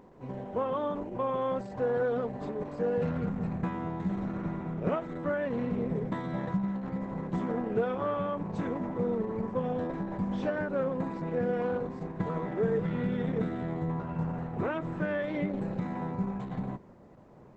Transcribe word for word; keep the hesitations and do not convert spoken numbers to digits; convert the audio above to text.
One more step to take, afraid, too numb to move on. Shadows cast away my faith.